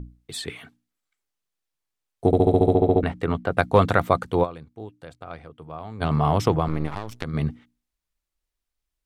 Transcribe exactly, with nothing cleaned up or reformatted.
Kuunehtinut tätä kontrafaktuaalin puutteesta aiheutuvaa ongelmaa osuvammin ja hauskemmin,